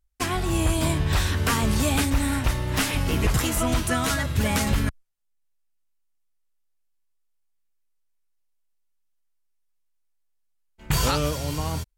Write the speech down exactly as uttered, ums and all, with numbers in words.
Alliés, aliens, et des prisons dans la plaine. Euh, on a un